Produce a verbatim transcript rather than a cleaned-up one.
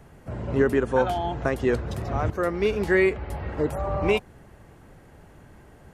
You're beautiful. Hello. Thank you. Time for a meet and greet. Meet